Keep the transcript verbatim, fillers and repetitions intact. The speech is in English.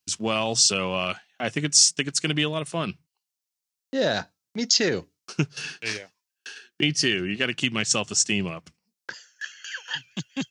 as well. So uh, I think it's think it's going to be a lot of fun. Yeah, me too. Yeah, me too. You got to keep my self-esteem up.